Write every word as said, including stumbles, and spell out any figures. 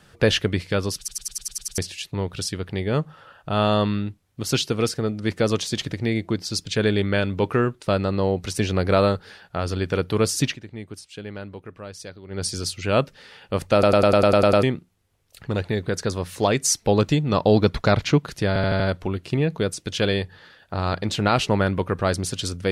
тежка, бих казал, изключително красива книга. Ам, в същата връзка бих казал, че всичките книги, които са спечелили Man Booker, това е една много престижна награда а, за литература, всичките книги, които са спечелили Man Booker Prize, всяка година си заслужават. В тази една книга, която се казва Flights, полети, на Олга Токарчук. Тя е полекиня, която спечели uh, International Man Booker Prize, мисля, че за две